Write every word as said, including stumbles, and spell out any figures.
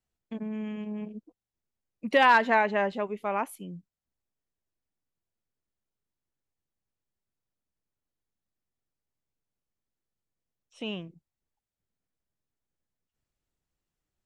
Hum, já, já, já, já ouvi falar sim. Sim.